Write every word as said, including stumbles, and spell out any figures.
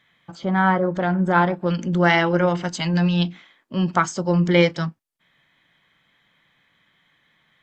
cenare o pranzare con due euro facendomi un pasto completo.